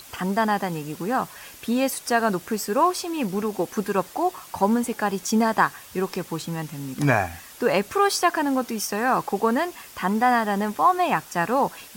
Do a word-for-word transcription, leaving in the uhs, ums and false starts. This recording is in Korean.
단단하다는 얘기고요. B의 숫자가 높을수록 심이 무르고 부드럽고 검은 색깔이 진하다. 이렇게 보시면 됩니다. 네. 또 F로 시작하는 것도 있어요. 그거는 단단하다는 펌의 약자로